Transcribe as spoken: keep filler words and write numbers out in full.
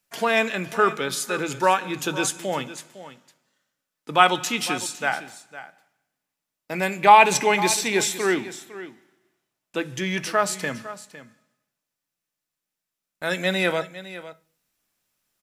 plan and purpose that has brought you to this point. The Bible teaches that. And then God is going to see us through. Like, do you trust him? I think many of us